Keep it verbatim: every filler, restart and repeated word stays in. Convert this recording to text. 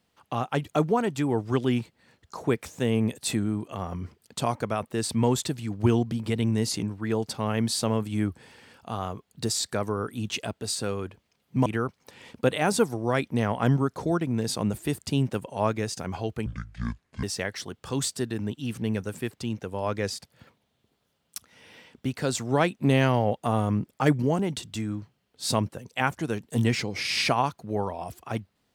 Uh, I, I want to do a really quick thing to um, talk about this. Most of you will be getting this in real time. Some of you uh, discover each episode later. But as of right now, I'm recording this on the fifteenth of August. I'm hoping to get this actually posted in the evening of the fifteenth of August. Because right now, um, I wanted to do something. After the initial shock wore off, I